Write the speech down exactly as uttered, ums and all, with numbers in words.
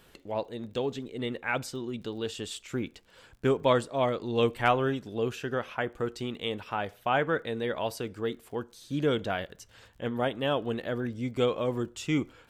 while indulging in an absolutely delicious treat. Built Bars are low calorie, low sugar, high protein, and high fiber, and they're also great for keto diets. And right now, whenever you go over to